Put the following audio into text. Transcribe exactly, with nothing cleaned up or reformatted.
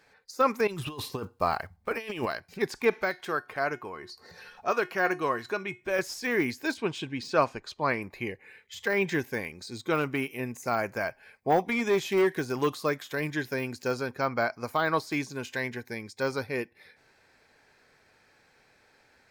Some things will slip by. But anyway, let's get back to our categories. Other categories going to be best series. This one should be self-explained here. Stranger Things is going to be inside that. Won't be this year because it looks like Stranger Things doesn't come back. The final season of Stranger Things doesn't hit